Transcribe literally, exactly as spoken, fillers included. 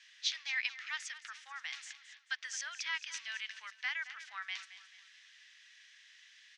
their impressive performance, but the Zotac is noted for better performance.